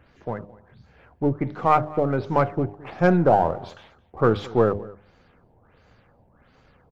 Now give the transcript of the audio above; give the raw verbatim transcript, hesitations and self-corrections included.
point. We could cost them as much as ten dollars per square